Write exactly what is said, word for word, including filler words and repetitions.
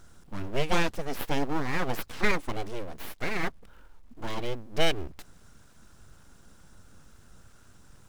When we got to the stable, I was confident he would stop, but it didn't.